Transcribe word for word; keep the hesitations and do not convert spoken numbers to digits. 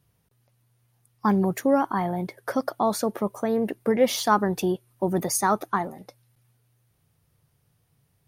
On Motuara Island, Cook also proclaimed British sovereignty over the South Island.